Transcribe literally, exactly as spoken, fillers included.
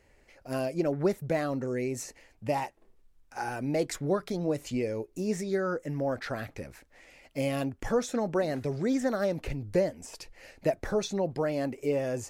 uh, you know, with boundaries that uh, makes working with you easier and more attractive. And personal brand, the reason I am convinced that personal brand is